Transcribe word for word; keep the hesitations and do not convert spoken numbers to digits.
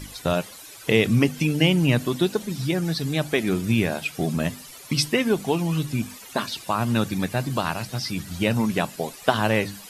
Star, ε, με την έννοια του ότι όταν πηγαίνουν σε μια περιοδεία, ας πούμε, πιστεύει ο κόσμος ότι τα σπάνε, ότι μετά την παράσταση βγαίνουν για ποτάρες,